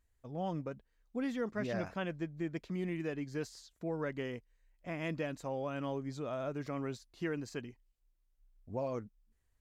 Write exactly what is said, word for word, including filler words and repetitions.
long, but what is your impression yeah. of kind of the, the, the community that exists for reggae and dancehall and all of these uh, other genres here in the city? Well,